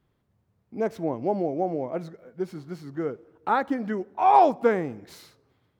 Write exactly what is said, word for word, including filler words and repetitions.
Next one, one more, one more. I just this is this is good. I can do all things